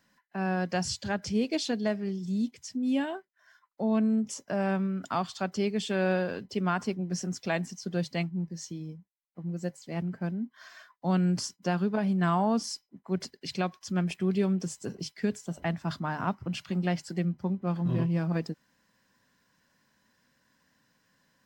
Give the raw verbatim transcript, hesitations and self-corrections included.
äh, das strategische Level liegt mir und ähm, auch strategische Thematiken bis ins Kleinste zu durchdenken, bis sie umgesetzt werden können. Und darüber hinaus, gut, ich glaube zu meinem Studium, das, das, ich kürze das einfach mal ab und springe gleich zu dem Punkt, warum mhm. wir hier heute